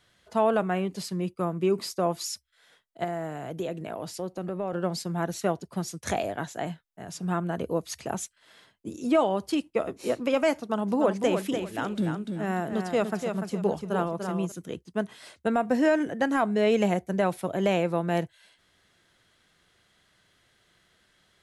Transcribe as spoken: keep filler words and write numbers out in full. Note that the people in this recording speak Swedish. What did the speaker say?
talar man ju inte så mycket om bokstavsdiagnoser, eh, utan då var det de som hade svårt att koncentrera sig eh, som hamnade i obs-klass. Jag tycker, jag, jag vet att man har behållit det i Finland. Mm, mm, mm. Uh, nu tror jag uh, faktiskt att man tog bort det där också, jag minns inte riktigt. Men, men man behöll den här möjligheten då för elever med